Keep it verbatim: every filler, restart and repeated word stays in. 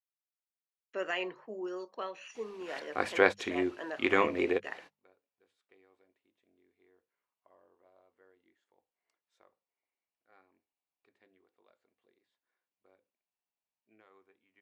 Byddai'n hwyl gweld lluniau y I stress to you, you don't need it.